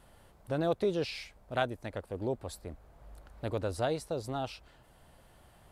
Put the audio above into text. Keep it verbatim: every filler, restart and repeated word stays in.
Da ne otiđeš raditi nekakve gluposti, nego da zaista znaš